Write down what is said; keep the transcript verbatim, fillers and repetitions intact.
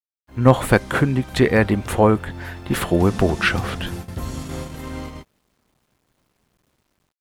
noch verkündigte er dem Volk die frohe Botschaft.